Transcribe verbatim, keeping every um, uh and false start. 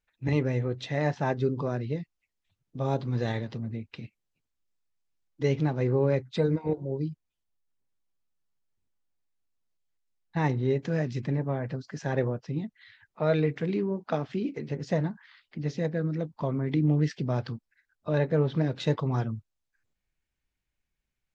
नहीं भाई, वो छह या सात जून को आ रही है। बहुत मजा आएगा तुम्हें देख के। देखना भाई, वो एक्चुअल में वो मूवी। हाँ ये तो है, जितने पार्ट है उसके सारे बहुत सही हैं। और लिटरली वो काफी जैसे है ना, कि जैसे अगर मतलब कॉमेडी मूवीज की बात हो और अगर उसमें अक्षय कुमार हो,